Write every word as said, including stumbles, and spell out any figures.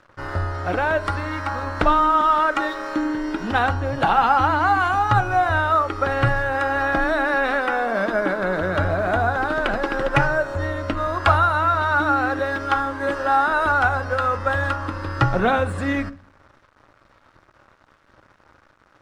रसिक पार नंदलाल पे रसिक पार नंदलाल पे रसिक